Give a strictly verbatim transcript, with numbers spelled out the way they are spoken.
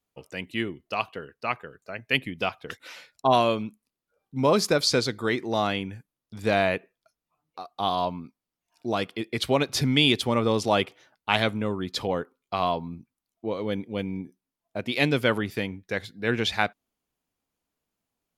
Oh, thank you, Doctor. Doctor. Th- thank you, Doctor. Um, Mos Def says a great line that, um, like it, it's one to me. It's one of those like I have no retort. Um, when when at the end of everything, they're just happy.